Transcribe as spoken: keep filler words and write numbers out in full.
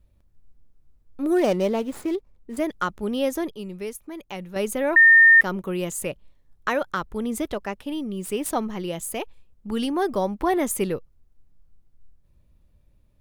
মোৰ এনে লাগিছিল যেন আপুনি এজন ইনভেষ্টমেণ্ট এডভাইজাৰৰ কাম কৰি আছে আৰু আপুনি যে টকাখিনি নিজেই চম্ভালি আছে বুলি মই গম পোৱা নাছিলোঁ।